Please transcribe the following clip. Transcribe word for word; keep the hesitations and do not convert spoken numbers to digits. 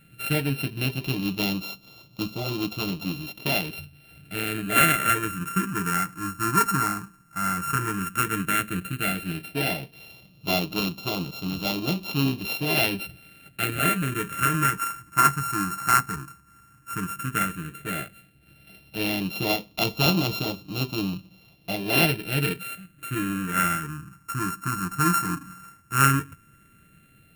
seven significant events before the return of Jesus Christ. And one that I was intrigued with that is the original uh, sermon was given back in two thousand twelve by Greg Thomas. And as I went through the slides, I marveled at how much prophecy has happened since two thousand twelve. And so I, I found myself making a lot of edits to, um, to his presentation. And